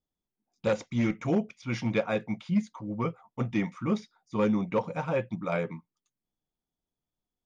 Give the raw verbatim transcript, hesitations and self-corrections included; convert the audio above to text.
Das Biotop zwischen der alten Kiesgrube und dem Fluss soll nun doch erhalten bleiben.